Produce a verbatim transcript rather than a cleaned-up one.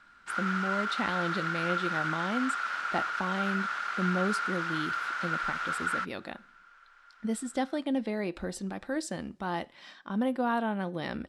The more challenge in managing our minds that find the most relief in the practices of yoga. This is definitely going to vary person by person, but I'm going to go out on a limb